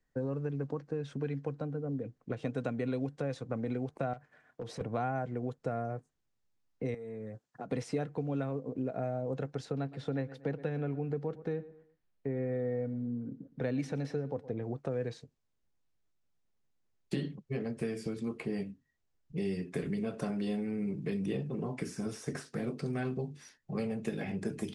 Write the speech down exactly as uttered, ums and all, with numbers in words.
alrededor del deporte es súper importante también. La gente también le gusta eso, también le gusta observar, le gusta eh, apreciar cómo la- la- otras personas que son expertas en algún deporte eh, realizan ese deporte, les gusta ver eso. Sí, obviamente eso es lo que eh, termina también vendiendo, ¿no? Que seas experto en algo. Obviamente la gente te